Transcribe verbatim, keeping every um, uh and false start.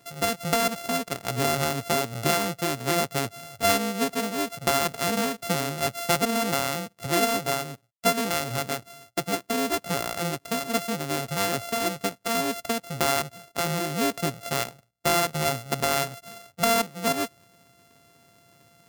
That's not a focus of your home for guaranteed realty. And you can reach Bob and her team at seven one nine, three oh one, seven nine hundred. If you're in the car and you can't listen to the entire segment, always catch Bob on her YouTube channel. Bob has the Bob. Bob,